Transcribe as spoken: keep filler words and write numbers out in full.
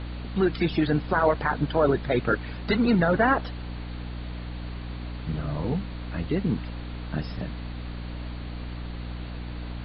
Blue tissues and flower pattern toilet paper. Didn't you know that? No, I didn't, I said.